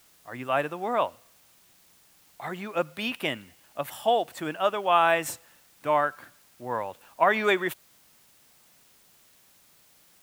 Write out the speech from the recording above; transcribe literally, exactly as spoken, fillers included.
Are you light of the world? Are you a beacon of hope to an otherwise dark world? Are you a